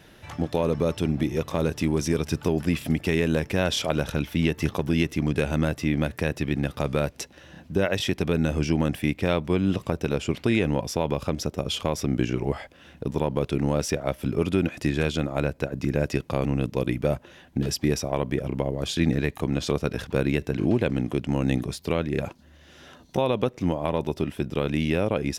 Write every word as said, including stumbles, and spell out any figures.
مطالبات بإقالة وزيرة التوظيف ميكايلا كاش على خلفية قضية مداهمات مكاتب النقابات. داعش يتبنى هجوما في كابول قتل شرطيا وأصاب خمسة أشخاص بجروح. إضرابات واسعة في الأردن احتجاجا على تعديلات قانون الضريبة. من اس بي اس عربي أربعة وعشرين إليكم نشرة الإخبارية الأولى من جود مورنينج أستراليا. طالبت المعارضة الفيدرالية رئيس